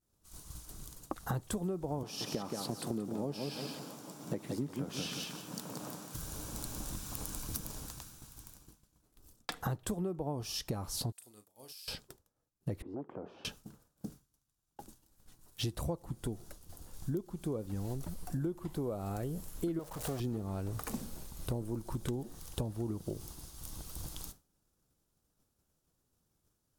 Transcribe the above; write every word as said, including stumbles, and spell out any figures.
Un tourne-broche, car sans tourne-broche, la cuisine cloche. Un tourne-broche, car sans tourne-broche, la cuisine cloche. J'ai trois couteaux. Le couteau à viande, le couteau à ail et le couteau général. Tant vaut le couteau, tant vaut l'euro.